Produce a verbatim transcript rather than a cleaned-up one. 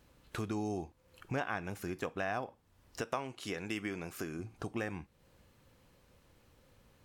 To do เมื่ออ่านหนังสือจบแล้วจะต้องเขียนรีวิวหนังสือทุกเล่ม